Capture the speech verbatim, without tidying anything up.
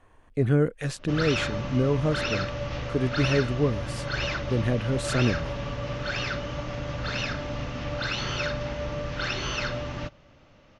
In her estimation, no husband could have behaved worse than had her son-in-law.